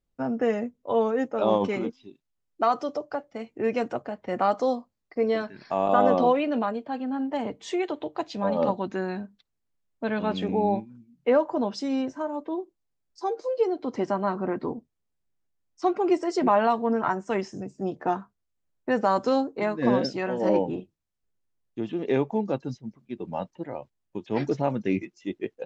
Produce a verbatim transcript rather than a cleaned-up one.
근데, 어, 일단 어, 오케이. 그렇지. 나도 똑같아. 의견 똑같아. 나도 그냥, 그치. 나는 아, 더위는 많이 타긴 한데, 추위도 똑같이 많이 어, 타거든. 그래가지고, 음, 에어컨 없이 살아도 선풍기는 또 되잖아, 그래도. 선풍기 쓰지 그- 말라고는 안 써 있으니까. 그래서 나도 에어컨 근데, 없이 여름 어, 살기. 요즘 에어컨 같은 선풍기도 많더라. 뭐 좋은 거 사면 되겠지.